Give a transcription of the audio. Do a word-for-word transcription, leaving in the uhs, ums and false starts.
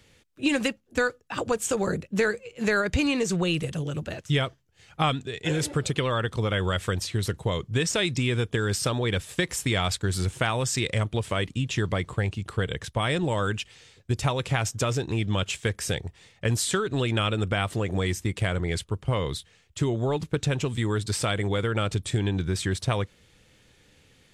you know, they, they're, what's the word? Their, their opinion is weighted a little bit. Yep. Um, in this particular article that I referenced, here's a quote. This idea that there is some way to fix the Oscars is a fallacy amplified each year by cranky critics. By and large, the telecast doesn't need much fixing, and certainly not in the baffling ways the Academy has proposed. To a world of potential viewers deciding whether or not to tune into this year's telecast,